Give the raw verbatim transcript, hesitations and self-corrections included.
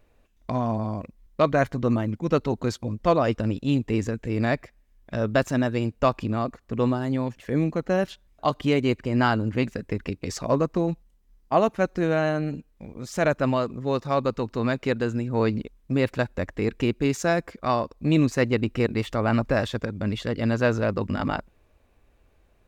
a Labdártudományi Kutatóközpont Talajtani Intézetének becenevén Takinak tudományos főmunkatárs, aki egyébként nálunk végzett térképész hallgató. Alapvetően szeretem a volt hallgatóktól megkérdezni, hogy miért lettek térképészek. A mínusz egyedik kérdés talán a te esetedben is legyen, ez ezzel dobnám át.